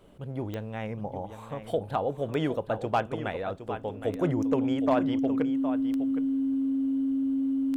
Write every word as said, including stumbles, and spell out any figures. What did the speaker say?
มันอยู่ยังไงหมอผมถามว่าผมไม่อยู่กับปัจจุบันตรงไหนเอาตรงๆผมก็อยู่ตรงนี้ตอนนี้ผมก็ตอนนี้ผมก็